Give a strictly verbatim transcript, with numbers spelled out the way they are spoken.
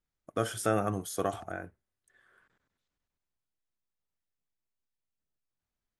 مقدرش استغنى عنهم الصراحة يعني.